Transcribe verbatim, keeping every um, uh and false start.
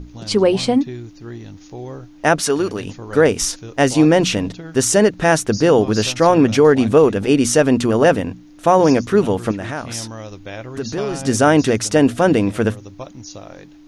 situation? One, two, three, and four. Absolutely, Grace. As you mentioned, the Senate passed the bill with a strong majority vote of eighty-seven to eleven, following approval from the House. The bill is designed to extend funding for the